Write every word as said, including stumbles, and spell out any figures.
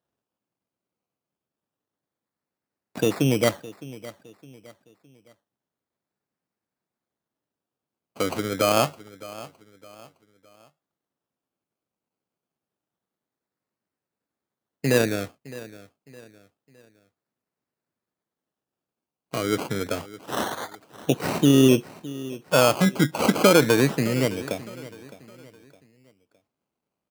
좋습니다. 좋습니다. 좋습니다. 좋습니다. 좋습니다. 좋습니다. 좋습니다. 좋습니다. 네네. 네네. 네네. 네네. 알겠습니다. 혹시 아, 한식 식사를 먹을 수 있는 겁니까?